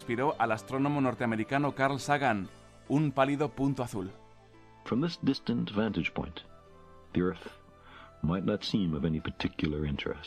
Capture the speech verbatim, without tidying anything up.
inspiró al astrónomo norteamericano Carl Sagan, un pálido punto azul. From this distant vantage point, the Earth might not seem of any particular interest.